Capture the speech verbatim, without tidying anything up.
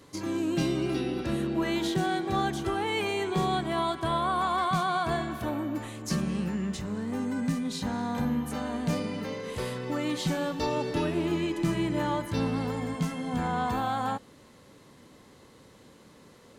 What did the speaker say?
为什么吹落了淡风？青春尚在，为什么会退了残？